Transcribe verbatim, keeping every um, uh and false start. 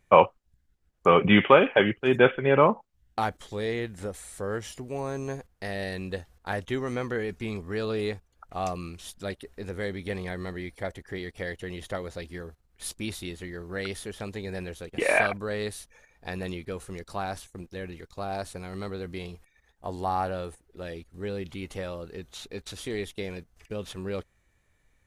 Oh, so do you play? Have you played Destiny at all? I played the first one, and I do remember it being really, um, s- like in the very beginning. I remember you have to create your character, and you start with like your species or your race or something, and then there's like a Yeah. sub race, and then you go from your class from there to your class. And I remember there being a lot of like really detailed. It's it's a serious game. It builds some real